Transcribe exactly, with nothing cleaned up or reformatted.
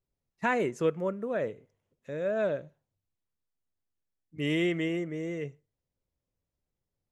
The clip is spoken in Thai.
ใช่สวดมนต์ด้วยเออมีมีมี